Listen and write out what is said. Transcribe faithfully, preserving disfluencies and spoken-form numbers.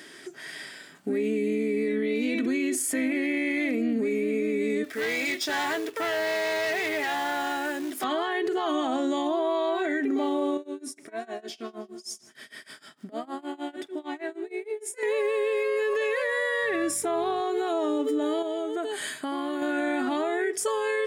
We read, we sing, we preach and pray, and find the Lord most precious. But while we sing this song of love, our hearts are